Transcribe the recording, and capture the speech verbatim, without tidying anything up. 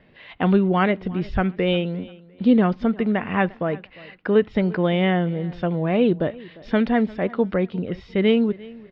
And we want it to be something, you know, something that has like glitz and glam in some way. But sometimes cycle breaking is sitting with